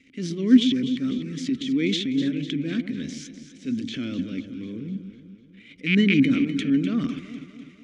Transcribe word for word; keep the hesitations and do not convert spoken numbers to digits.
"His lordship got me a situation at a tobacconist's," said the childlike moon, "and then he got me turned off.